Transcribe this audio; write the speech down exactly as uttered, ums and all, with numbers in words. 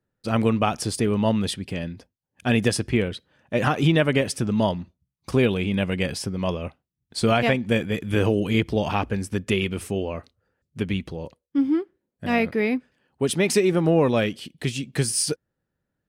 I'm going back to stay with mum this weekend, and he disappears. It ha- he never gets to the mum. Clearly, he never gets to the mother. So I yeah. think that the, the whole A plot happens the day before the B plot. Mm-hmm. Uh, I agree. Which makes it even more like, because because